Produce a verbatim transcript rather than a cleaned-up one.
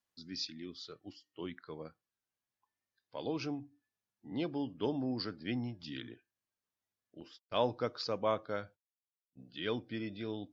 — взвеселился у Стойкова. Положим, не был дома уже две недели. Устал, как собака, дел переделал